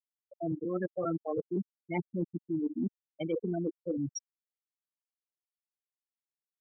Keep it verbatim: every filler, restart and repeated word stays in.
on broader foreign policy, national security, and economic terms.